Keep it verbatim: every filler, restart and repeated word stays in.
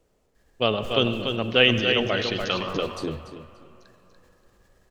누가 나쁜 남자인지 이런 거 알 수 있잖아. 맞지.